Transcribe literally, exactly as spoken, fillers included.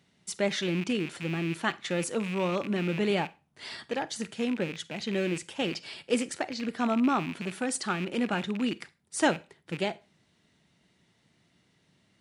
Special indeed for the manufacturers of royal memorabilia. The Duchess of Cambridge, better known as Kate, is expected to become a mum for the first time in about a week. So, forget